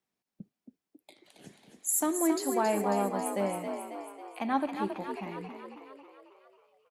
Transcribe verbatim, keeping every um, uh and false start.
Some went away while I was there, and other people came.